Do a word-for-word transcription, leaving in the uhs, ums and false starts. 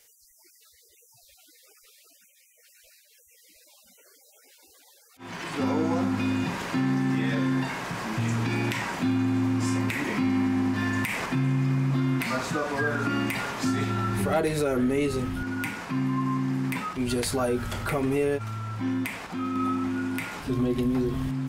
The whole one? Yeah. Messed up already. See? Fridays are amazing. You just like come here, just making music.